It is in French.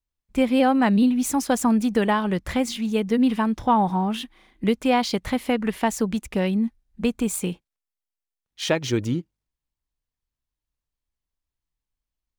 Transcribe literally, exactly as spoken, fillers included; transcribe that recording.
Ethereum à mille huit cent soixante-dix dollars le treize juillet deux mille vingt-trois en range, l'E T H est très faible face au Bitcoin, B T C. Chaque jeudi,